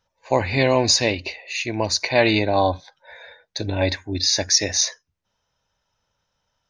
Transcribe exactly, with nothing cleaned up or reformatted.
For her own sake, she must carry it off tonight with success.